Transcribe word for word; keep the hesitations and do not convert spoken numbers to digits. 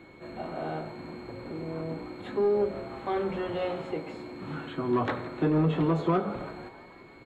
Uh, two hundred six. MashaAllah. Can you mention last one?